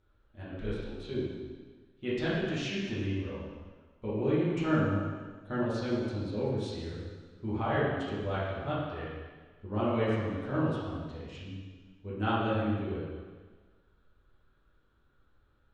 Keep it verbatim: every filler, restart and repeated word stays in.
and a pistol too. He attempted to shoot the Negro, but William Turner, Colonel Singleton's overseer, who hired Mister Black to hunt Dick, the runaway from the colonel's plantation, would not let him do it.